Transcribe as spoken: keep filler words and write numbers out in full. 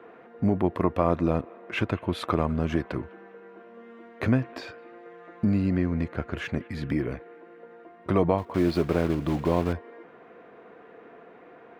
mu bo propadla še tako skromna žetev. Kmet ni imel nikakršne izbire. Globoko je zabredel v dolgove